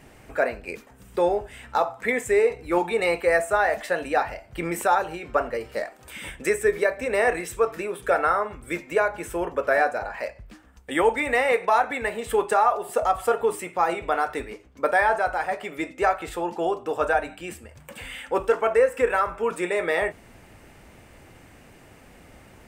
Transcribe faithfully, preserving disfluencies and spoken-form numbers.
करेंगे। तो अब फिर से योगी ने एक ऐसा एक्शन लिया है कि मिसाल ही बन गई है। जिस व्यक्ति ने रिश्वत ली उसका नाम विद्या किशोर बताया जा रहा है। योगी ने एक बार भी नहीं सोचा उस अफसर को सिपाही बनाते हुए। बताया जाता है कि विद्या किशोर को दो हज़ार इक्कीस में उत्तर प्रदेश के रामपुर जिले में